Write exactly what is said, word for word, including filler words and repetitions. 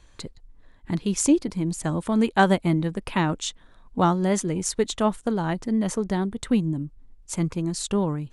and he seated himself on the other end of the couch, while Leslie switched off the light and nestled down between them, scenting a story.